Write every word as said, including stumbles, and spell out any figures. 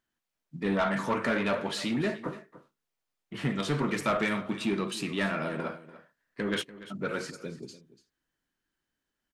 de la mejor calidad posible. Y no sé por qué está pegando un cuchillo de obsidiana, la verdad. Creo que son bastante resistentes.